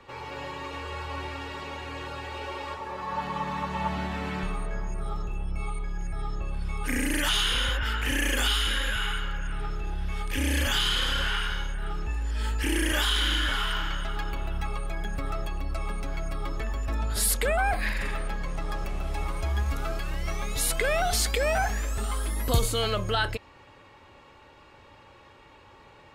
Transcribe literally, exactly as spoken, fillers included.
Post on the block.